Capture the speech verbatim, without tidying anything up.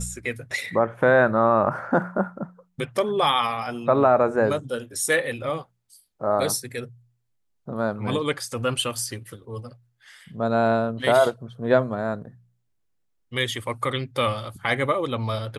بس كده. برفان اه. بتطلع طلع رذاذ. المادة السائل اه. اه. بس كده. تمام عمال اقول ماشي. لك استخدام شخصي في الأوضة. ما انا مش ماشي. عارف، مش مجمع يعني. ماشي فكر انت في حاجة بقى ولما